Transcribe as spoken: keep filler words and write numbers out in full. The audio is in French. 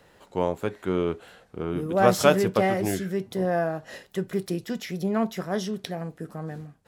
Quoi, en fait, que euh, ouais, tu vas se rater, c'est pas tout tenu. S'il veut te, te pleter tout, tu lui dis non, tu rajoutes là un peu quand même.